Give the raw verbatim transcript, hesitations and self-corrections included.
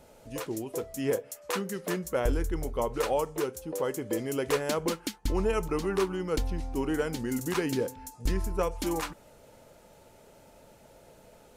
जीत हो सकती है, क्योंकि फिन पहले के मुकाबले और भी अच्छी फाइटें देने लगे हैं। अब उन्हें अब डब्ल्यू डब्ल्यू ई में अच्छी स्टोरी लाइन मिल भी रही है, जिस हिसाब से वो